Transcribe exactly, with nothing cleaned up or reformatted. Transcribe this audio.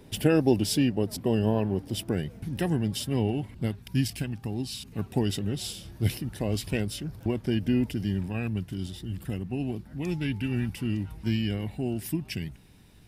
It's terrible to see what's going on with the spraying. Governments know that these chemicals are poisonous. They can cause cancer. What they do to the environment is incredible. What, what are they doing to the uh, whole food chain?